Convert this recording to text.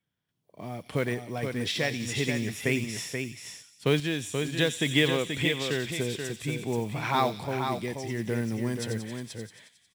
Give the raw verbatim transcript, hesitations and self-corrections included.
uh, put it, uh, like put machetes, it, like hitting, your hitting your face. So it's just, so it's just, just to give just a to picture, give a picture to, to people of how cold how it gets here during the winter. During the winter.